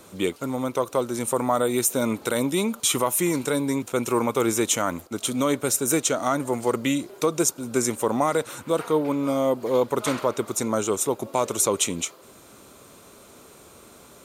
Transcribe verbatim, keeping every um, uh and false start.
subiect. În momentul actual, dezinformarea este în trending și va fi în trending pentru următorii zece ani. Deci noi peste zece ani vom vorbi tot despre dezinformare, doar că un uh, procent poate puțin mai jos, locul patru sau cinci.